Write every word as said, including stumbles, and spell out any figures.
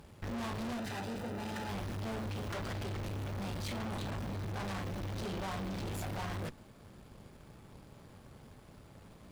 งานนิยมค่ะที่คุณแม่เริ่มผิดปกติในช่วงหลังประมาณกี่วันกี่สัปดาห์